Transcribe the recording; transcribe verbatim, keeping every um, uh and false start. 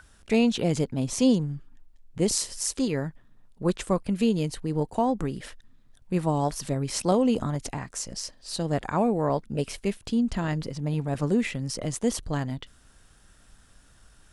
Strange as it may seem, this sphere, which for convenience we will call brief, revolves very slowly on its axis, so that our world makes fifteen times as many revolutions as this planet.